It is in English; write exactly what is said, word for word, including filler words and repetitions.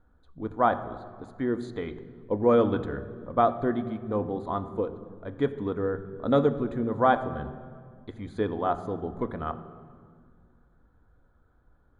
with rifles, the spear of state, a royal litter, about thirty geek nobles on foot, a gift litterer, another platoon of riflemen, if you say the last syllable quick enough.